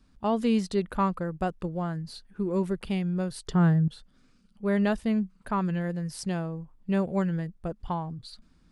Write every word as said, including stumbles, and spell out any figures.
All these did conquer but the ones who overcame most times, wear nothing commoner than snow, no ornament but palms.